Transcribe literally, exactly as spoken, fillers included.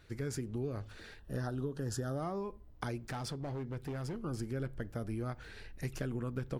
Así que sin duda es algo que se ha dado. Hay casos bajo investigación, así que la expectativa es que algunos de estos